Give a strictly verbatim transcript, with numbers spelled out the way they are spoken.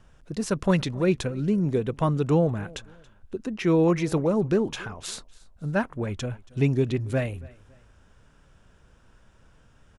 The disappointed waiter lingered upon the doormat, but the George is a well-built house, and that waiter lingered in vain.